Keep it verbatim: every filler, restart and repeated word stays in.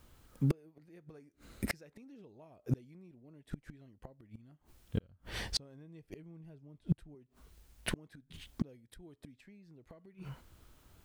But, but like, because I think there's a lot that you need one or two trees on your property, you know. Yeah. So and then if everyone has one, two, two or two, one, two, like two or three trees in their property,